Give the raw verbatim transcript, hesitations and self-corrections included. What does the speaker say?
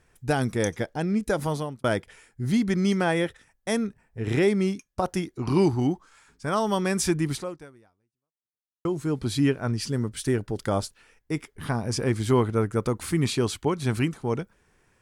Duinkerke, Anita van Zandwijk, Wiebe Niemeyer en Remy Patiruhu. Zijn allemaal mensen die besloten hebben... ja, zoveel plezier aan die Slimmer Presteren podcast. Ik ga eens even zorgen dat ik dat ook financieel support. Die zijn vriend geworden.